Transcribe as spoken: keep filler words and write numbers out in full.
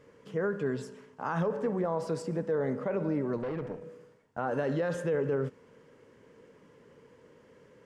characters, I hope that we also see that they're incredibly relatable. Uh, that yes, they're they're